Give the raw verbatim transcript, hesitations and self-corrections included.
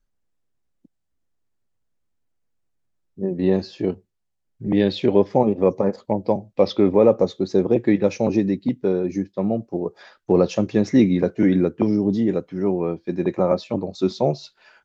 Mais bien sûr. Bien sûr, au fond, il va pas être content. Parce que voilà, parce que c'est vrai qu'il a changé d'équipe euh, justement pour, pour la Champions League. Il a, tu- il l'a toujours dit, il a toujours euh, fait des déclarations dans ce sens.